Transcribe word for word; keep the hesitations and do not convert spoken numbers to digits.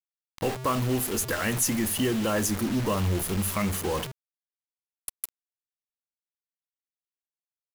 Hauptbahnhof ist der einzige viergleisige U-Bahnhof in Frankfurt.